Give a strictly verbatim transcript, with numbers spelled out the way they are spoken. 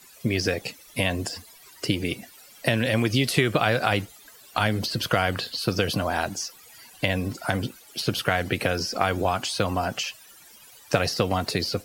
music and T V. And and with YouTube, I, I I'm subscribed so there's no ads, and I'm subscribed because I watch so much that I still want to su-